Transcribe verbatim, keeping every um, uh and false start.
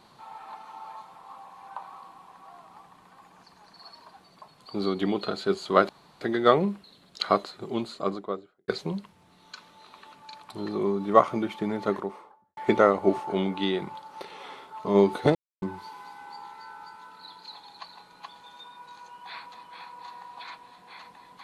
So, die Mutter ist jetzt weitergegangen, hat uns also quasi vergessen. So, die Wachen durch den Hinterhof, Hinterhof umgehen. Okay.